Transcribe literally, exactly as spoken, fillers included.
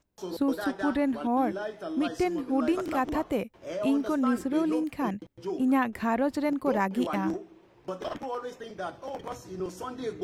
ᱥᱩᱨᱥᱩᱯᱩᱨ ᱨᱮᱱ ᱦᱚᱲ ᱢᱤᱫᱴᱮᱱ ᱦᱩᱰᱤᱧ ᱠᱟᱛᱷᱟᱛᱮ ᱤᱧ ᱠᱚ ᱱᱤᱥᱲᱟᱹᱣ ᱞᱤᱧ ᱠᱷᱟᱱ ᱤᱧᱟᱹᱜ ᱜᱷᱟᱨᱚᱸᱡᱽ ᱨᱮᱱ ᱠᱚ ᱨᱟᱹᱜᱤᱜᱼᱟ ᱾